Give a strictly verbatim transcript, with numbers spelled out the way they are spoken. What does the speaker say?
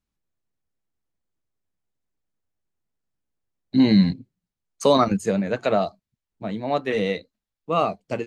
うん。そうなんですよね。だから、まあ今までは誰